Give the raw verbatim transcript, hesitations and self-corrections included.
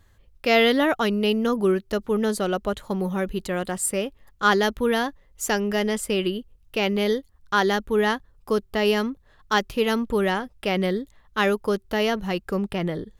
কেৰালাৰ অন্যান্য গুৰুত্বপূৰ্ণ জলপথসমূহৰ ভিতৰত আছে আলাপুড়া চাংগানাছেৰী কেনেল, আলাপুড়া কোট্টায়াম আথিৰাম্পুড়া কেনেল আৰু কোট্টায়াভাইকোম কেনেল।